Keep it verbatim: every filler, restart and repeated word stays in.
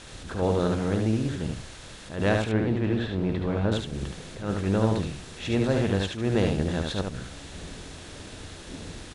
called on her in the evening, and after introducing me to her husband, Count Rinaldi, she invited us to remain and have supper.